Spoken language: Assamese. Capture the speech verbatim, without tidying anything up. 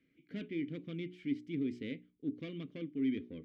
শিক্ষাতীৰ্থখনিত সৃষ্টি হৈছে উখল মাখল পৰিৱেশৰ